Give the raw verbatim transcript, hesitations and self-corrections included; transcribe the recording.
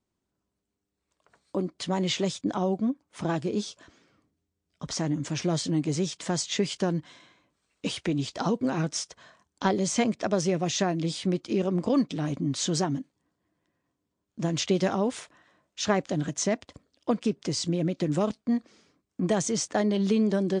»Und meine schlechten Augen?« frage ich, ob seinem verschlossenen Gesicht fast schüchtern. »Ich bin nicht Augenarzt, alles hängt aber sehr wahrscheinlich mit Ihrem Grundleiden zusammen.« Dann steht er auf, schreibt ein Rezept und gibt es mir mit den Worten: »Das ist eine lindernde